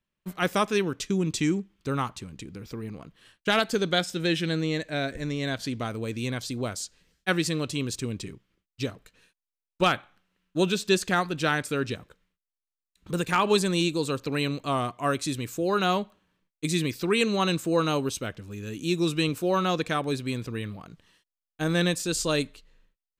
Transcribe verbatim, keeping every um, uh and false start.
I thought they were two and two. They're not two and two. They're three and one. Shout out to the best division in the uh, in the N F C, by the way, the N F C West. Every single team is two and two. Joke. But we'll just discount the Giants. They're a joke. But the Cowboys and the Eagles are three and uh, are excuse me four and zero. Excuse me, three and one and four and zero respectively. The Eagles being four and zero, the Cowboys being three and one. And then it's just like,